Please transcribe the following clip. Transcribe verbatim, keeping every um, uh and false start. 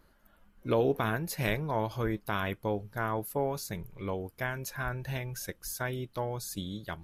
老闆請我去大埔滘科城路間餐廳食西多士飲